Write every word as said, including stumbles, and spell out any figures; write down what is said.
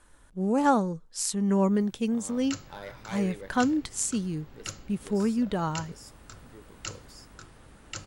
Well, Sir Norman Kingsley, uh, I, I have come to see you before you die.